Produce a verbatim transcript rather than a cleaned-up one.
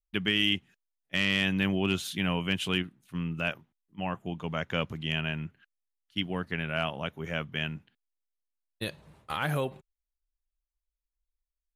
to be, and then we'll just, you know, eventually from that mark, we'll go back up again and keep working it out like we have been. Yeah, I hope